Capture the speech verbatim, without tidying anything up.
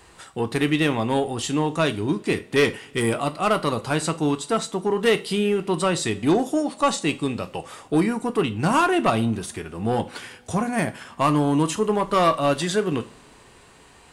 テレビ電話の首脳会議を受けて、えー、新たな対策を打ち出すところで金融と財政両方付加していくんだということになればいいんですけれども、これね、あの後ほどまた ジーセブン の